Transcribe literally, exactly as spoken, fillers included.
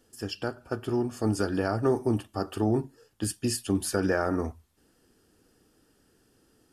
Er ist der Stadtpatron von Salerno und Patron des Bistums Salerno.